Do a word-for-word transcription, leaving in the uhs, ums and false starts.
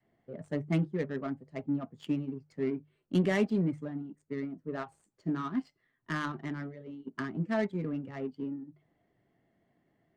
So thank you everyone for taking the opportunity to engage in this learning experience with us tonight. Um, and I really uh, encourage you to engage in